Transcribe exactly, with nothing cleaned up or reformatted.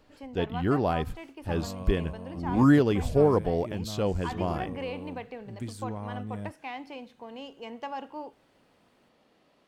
that your life has been really horrible and so has mine.